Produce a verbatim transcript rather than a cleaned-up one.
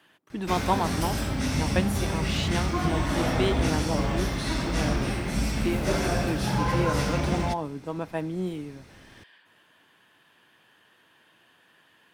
plus de vingt ans maintenant et en fait, c'est un chien qui m'a griffé et m'a mordu, heu, c'était, heu, c'était, heu, retournant, heu, dans ma famille et heu